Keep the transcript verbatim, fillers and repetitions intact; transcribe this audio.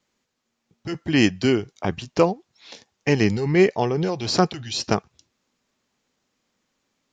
Peuplée de habitants, elle est nommée en l'honneur de saint Augustin.